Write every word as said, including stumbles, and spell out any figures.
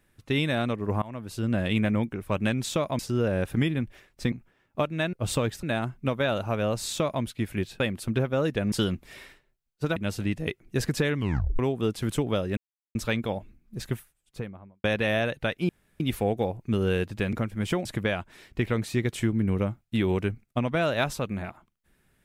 Det ene er, når du havner ved siden af en eller anden onkel fra den anden, så om side af familien, ting. Og den anden, og så ekstremt er, når vejret har været så omskifteligt, som det har været i den tiden. Så der er altså lige i dag. Jeg skal tale med meteorolog ved T V to-vejret, Jens Ringgaard. Jeg skal tale med ham om, hvad det er, der egentlig foregår med det danske konfirmation skal være. Det er klokken cirka tyve minutter i otte. Og når vejret er sådan her,